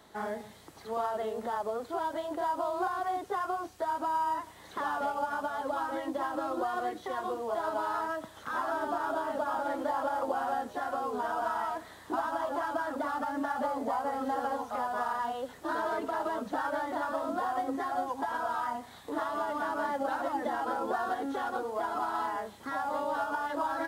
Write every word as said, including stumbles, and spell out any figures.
Swabbing gobble, swabbing gobble, love it, double stubber. Gobble, wobble, wobbling, double, love it, double stubber. Gobble, wobble, wobbling, double, love it, double lover. Wobble, gobble, double, double, double, double stubber. Gobble, gobble, double, double, love it, double stubber. Gobble, wobble, wobbling, double, love it, double stubber. Gobble, wobble, wobbling.